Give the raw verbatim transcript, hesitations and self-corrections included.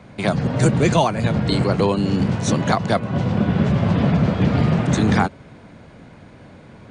ครับหยุดไว้ก่อนนะครับดีกว่าโดนสวนกลับครับถึงขาด